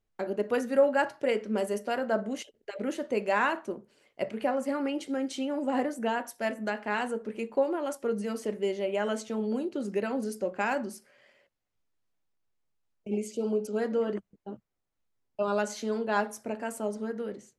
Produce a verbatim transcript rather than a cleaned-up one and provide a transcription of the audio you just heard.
Depois virou o gato preto, mas a história da bruxa, da bruxa ter gato é porque elas realmente mantinham vários gatos perto da casa, porque como elas produziam cerveja e elas tinham muitos grãos estocados, eles tinham muitos roedores. Então elas tinham gatos para caçar os roedores.